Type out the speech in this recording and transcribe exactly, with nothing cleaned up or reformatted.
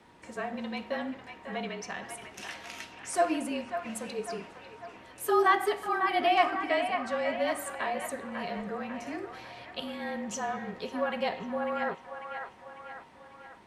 because I'm going to make them many, many times. So easy and so tasty. So that's it for me today. I hope you guys enjoyed this. I certainly am going to. And um, if you want to get more